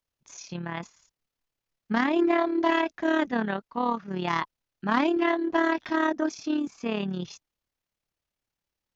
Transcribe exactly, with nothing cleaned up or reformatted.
します。マイナンバーカードの交付やマイナンバーカード申請に